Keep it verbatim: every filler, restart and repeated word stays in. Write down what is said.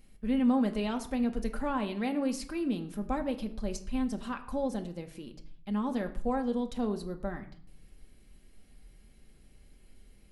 But in a moment they all sprang up with a cry and ran away screaming, for Barbaik had placed pans of hot coals under their feet, and all their poor little toes were burnt.